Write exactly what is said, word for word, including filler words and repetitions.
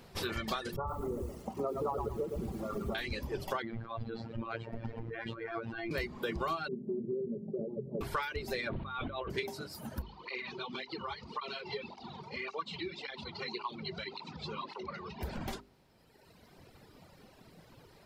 And by the time you're bang it, it's probably going to cost just as much. They actually have a thing. They they run Fridays. They have five dollar pizzas, and they'll make it right in front of you. And what you do is you actually take it home and you bake it yourself or whatever.